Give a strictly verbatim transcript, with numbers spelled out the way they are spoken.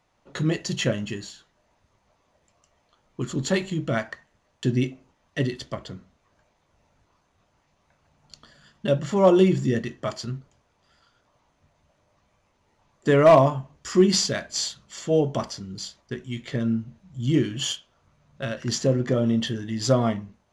commit to changes, which will take you back to the edit button. Now, before I leave the edit button, there are presets for buttons that you can use uh, instead of going into the design